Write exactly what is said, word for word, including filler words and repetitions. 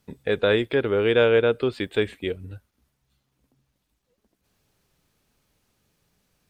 Eta Iker begira geratu zitzaizkion.